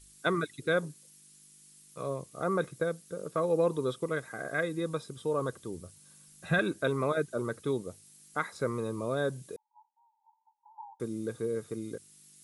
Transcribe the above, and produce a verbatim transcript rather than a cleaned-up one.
أمّا الكتاب آه، أمّا الكتاب فهو برضه بيذكر لك الحقايق ديّة بس بصورة مكتوبة. هل المواد المكتوبة أحسن من المواد في ال في في ال